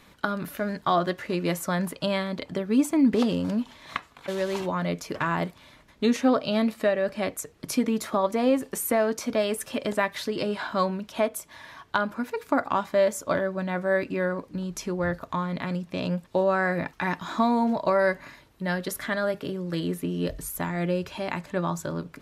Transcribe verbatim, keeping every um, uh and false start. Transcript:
um, from all the previous ones, and the reason being I really wanted to add neutral and photo kits to the twelve days. So today's kit is actually a home kit, um, perfect for office or whenever you need to work on anything or at home, or you know, just kind of like a lazy Saturday kit. I could have also